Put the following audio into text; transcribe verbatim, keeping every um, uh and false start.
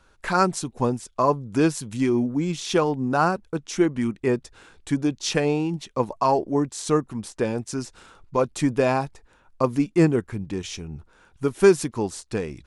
consequence of this view, we shall not attribute it to the change of outward circumstances, but to that of the inner condition, the physical state,